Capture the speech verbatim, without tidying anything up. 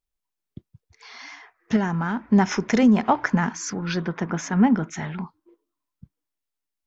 Plama na futrynie okna służy do tego samego celu.